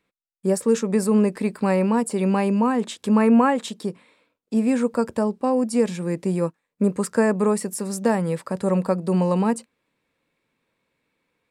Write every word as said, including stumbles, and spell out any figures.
Я слышу безумный крик моей матери: «Мои мальчики! Мои мальчики!» и вижу, как толпа удерживает ее, не пуская броситься в здание, в котором, как думала мать,